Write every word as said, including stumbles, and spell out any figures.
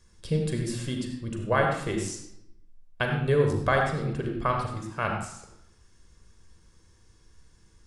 came to his feet with white face and nails biting into the palms of his hands.